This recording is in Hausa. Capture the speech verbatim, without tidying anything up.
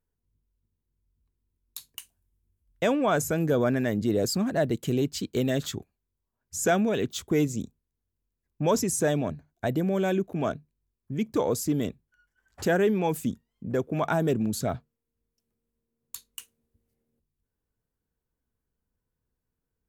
‘Yan wasan gaba na Najeriya sun haɗa da Kelechi Iheanacho, Samuel Chukwueze, Moses Simon, Ademola Lookman, Victor Osimhen, Terem Murphy da kuma Ahmed Musa.